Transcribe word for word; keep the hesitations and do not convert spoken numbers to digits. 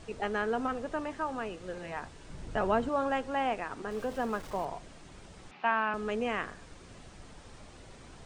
ติดอันนั้นแล้วมันก็จะไม่เข้ามาอีกเลยอ่ะแต่ว่าช่วงแรกๆอ่ะมันก็จะมาเกาะตามไหมเนี่ย